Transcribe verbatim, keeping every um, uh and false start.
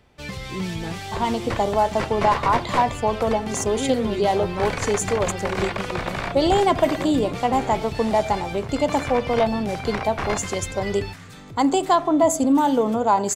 వివాహానికి తర్వాత కూడా హాట్ హాట్ ఫోటోలను సోషల్ మీడియాలో పోస్ట్ చేస్తూ వస్తుంది. పెళ్ళైనప్పటికీ ఎక్కడా తగ్గకుండా తన వ్యక్తిగత ఫోటోలను నెట్టింట పోస్ట్ చేస్తోంది. అంతేకాకుండా సినిమాల్లోనూ రాణిస్తుంది.